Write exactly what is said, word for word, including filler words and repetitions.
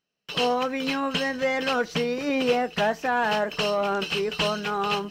Ovinho vevelo si e casar con pijonom.